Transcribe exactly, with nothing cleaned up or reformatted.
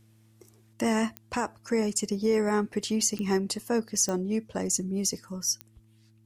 There, Papp created a year-round producing home to focus on new plays and musicals.